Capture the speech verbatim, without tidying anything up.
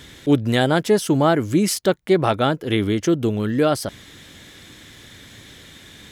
उद्यानाचे सुमार वीस टक्के भागांत रेंवेच्यो दोंगुल्ल्यो आसात.